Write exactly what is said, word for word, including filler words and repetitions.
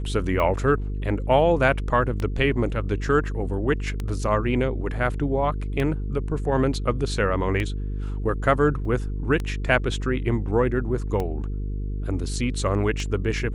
steps of the altar, and all that part of the pavement of the church over which the Tsarina would have to walk in the performance of the ceremonies, were covered with rich tapestry embroidered with gold, and the seats on which the bishop